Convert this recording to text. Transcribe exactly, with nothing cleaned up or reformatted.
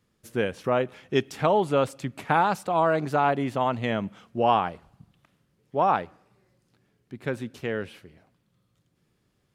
this, right? It tells us to cast our anxieties on him. Why? Why? Because he cares for you.